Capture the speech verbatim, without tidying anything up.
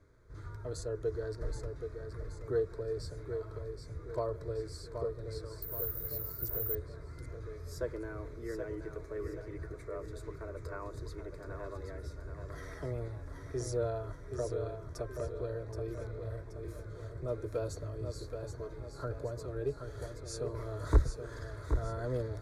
Never started big guys, never started big guys, never started. Great place and great place and far place, far place. It's been great. It's been great. Second now, year now, you get to play with Nikita Kucherov. Just what kind of a talent does he to kind of have on the ice? I mean, he's uh, probably a top five player in the league. And not the best now. He's the best. one hundred points already. So, uh, uh, I mean,